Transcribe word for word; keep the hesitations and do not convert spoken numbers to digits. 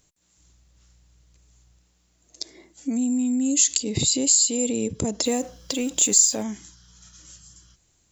мимимишки все серии подряд три часа